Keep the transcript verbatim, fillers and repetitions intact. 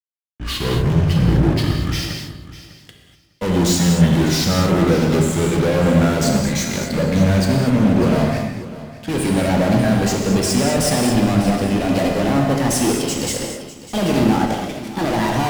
آگوستین میگه شر به دلیل فقدان نظم پیش میاد و بی‌نظمی همون گناه. توی فیلم روانی هم به شکل بسیار سریع بیماریات ویرانگر گناه به تصویر کشیده شده. حالا گیریم نادر، اما به هر حال